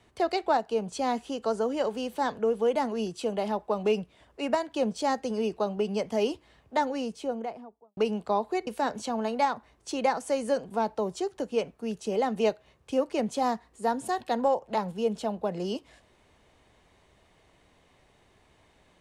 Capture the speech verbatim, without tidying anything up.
Theo kết quả kiểm tra, khi có dấu hiệu vi phạm đối với Đảng ủy Trường Đại học Quảng Bình, Ủy ban Kiểm tra Tỉnh ủy Quảng Bình nhận thấy Đảng ủy Trường Đại học Quảng Bình có khuyết vi phạm trong lãnh đạo, chỉ đạo xây dựng và tổ chức thực hiện quy chế làm việc, thiếu kiểm tra, giám sát cán bộ, đảng viên trong quản lý,